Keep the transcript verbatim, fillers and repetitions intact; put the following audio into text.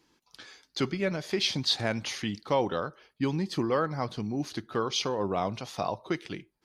To be an efficient hand tree coder, you'll need to learn how to move the cursor around a file quickly.